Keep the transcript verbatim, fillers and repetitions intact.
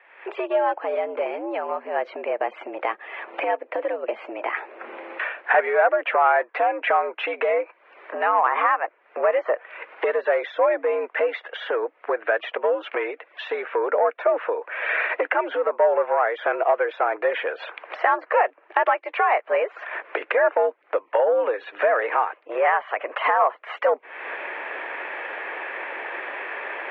기계와 관련된 영어 회화 준비해봤습니다. 대화부터 들어보겠습니다. Have you ever tried Tenchong Jjigae? No, I haven't. What is it? It is a soybean paste soup with vegetables, meat, seafood, or tofu. It comes with a bowl of rice and other side dishes. Sounds good. I'd like to try it, please. Be careful. The bowl is very hot. Yes, I can tell. It's still...